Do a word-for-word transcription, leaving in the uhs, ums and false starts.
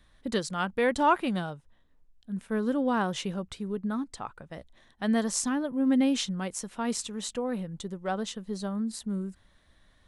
It does not bear talking of." And for a little while she hoped he would not talk of it, and that a silent rumination might suffice to restore him to the relish of his own smooth